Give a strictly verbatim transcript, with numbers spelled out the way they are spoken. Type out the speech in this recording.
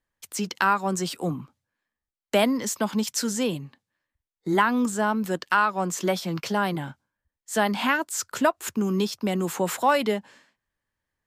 Sieht Aaron sich um. Ben ist noch nicht zu sehen. Langsam wird Aarons Lächeln kleiner. Sein Herz klopft nun nicht mehr nur vor Freude,